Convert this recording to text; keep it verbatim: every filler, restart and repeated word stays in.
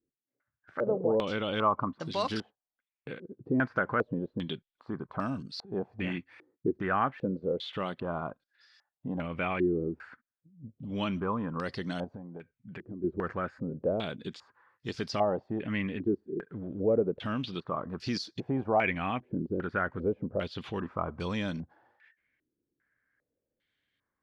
For the what? Well, it, it all comes the to, just, to answer that question, you just need to see the terms. If the yeah. if the options are struck at, you know, a value of one billion, recognizing that the company's worth less than the debt, it's if it's R S U, I mean, it just what are the terms of the stock? If he's if he's writing options at his acquisition price of forty-five billion.